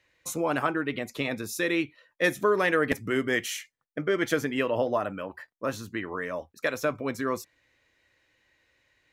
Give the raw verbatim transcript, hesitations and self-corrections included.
one hundred against Kansas City. It's Verlander against Bubic, and Bubic doesn't yield a whole lot of milk. Let's just be real. He's got a seven point oh.